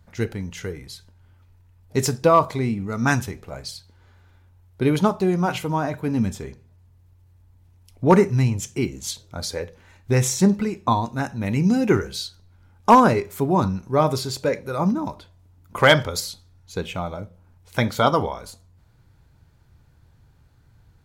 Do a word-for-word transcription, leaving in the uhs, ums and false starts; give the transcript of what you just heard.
dripping trees. It's a darkly romantic place, but it was not doing much for my equanimity. What it means is, I said, there simply aren't that many murderers. I, for one, rather suspect that I'm not. Krampus, said Shiloh, thinks otherwise.